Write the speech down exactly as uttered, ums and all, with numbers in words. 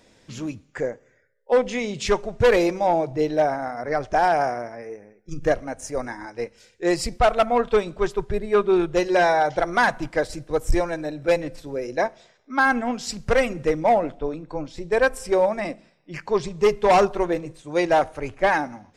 Zwick. Oggi ci occuperemo della realtà eh, internazionale. Eh, si parla molto in questo periodo della drammatica situazione nel Venezuela, ma non si prende molto in considerazione il cosiddetto altro Venezuela africano,